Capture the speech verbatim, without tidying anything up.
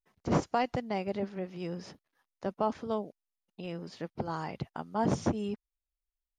Despite the negative reviews, the Buffalo News replied, A must-see